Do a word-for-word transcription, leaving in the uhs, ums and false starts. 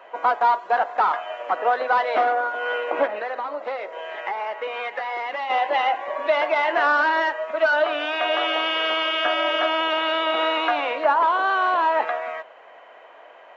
साहब गरज का पटरोली वाले मेरे मामू थे ऐसे तेरे बेगना रोई